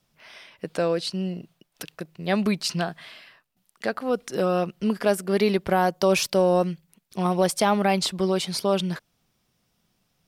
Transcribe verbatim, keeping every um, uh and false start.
Это очень так, необычно. Как вот э, мы как раз говорили про то, что властям раньше было очень сложно